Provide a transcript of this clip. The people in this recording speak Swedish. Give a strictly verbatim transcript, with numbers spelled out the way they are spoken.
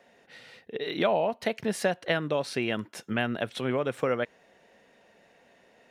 Ja, tekniskt sett en dag sent, men eftersom vi var där förra veckan